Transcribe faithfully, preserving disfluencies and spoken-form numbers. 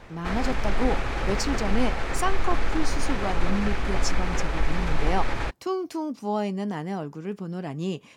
많아졌다고 며칠 전에 쌍꺼풀 수술과 눈밑에 지방 제거를 했는데요. 퉁퉁 부어있는 아내 얼굴을 보노라니